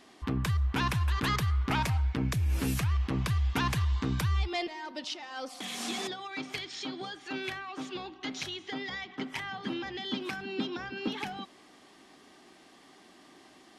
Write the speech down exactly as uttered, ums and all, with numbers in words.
I'm an Albert Charles. Yeah, Lori said she was a mouse. Smoked the cheese and like an owl. Money, money, money, ho.